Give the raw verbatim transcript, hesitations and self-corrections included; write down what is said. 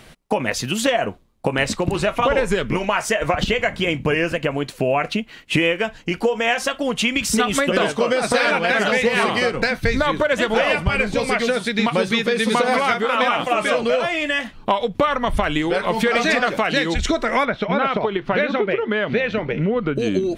comece do zero. Comece como o Zé falou. Por exemplo... Numa, chega aqui a empresa, que é muito forte, chega e começa com um time que sem história. Então, eles começaram, até, até, fez, não, até fez não, por exemplo... Aí apareceu uma chance de subida de Flávio. Peraí, né? Ó, o Parma faliu, a Fiorentina faliu. Gente, escuta, olha só, olha só. Vejam bem, vejam bem. Muda de...